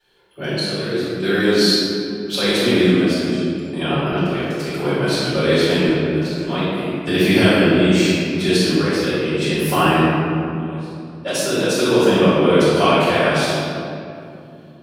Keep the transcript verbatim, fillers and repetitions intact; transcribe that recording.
Right, so there's there is so I guess maybe the message, you know, not that we have to take away the message, but I guess maybe the message might be that if you have a niche, just embrace that niche and find, you know, that's the that's the cool thing about whether it's a podcast